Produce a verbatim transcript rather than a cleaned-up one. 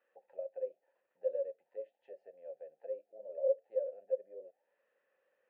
opt la trei, Dele Repitești C S M I Oven trei, unu la opt, iar în derbiul